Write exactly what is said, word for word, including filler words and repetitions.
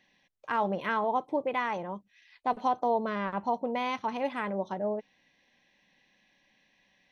เอาไม่เอาก็พูดไม่ได้เนาะแต่พอโตมาพอคุณแม่เขาให้ไปทานอะโวคาโด